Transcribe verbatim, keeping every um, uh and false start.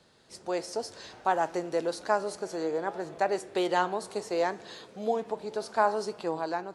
dispuestos para atender los casos que se lleguen a presentar. Esperamos que sean muy poquitos casos y que ojalá no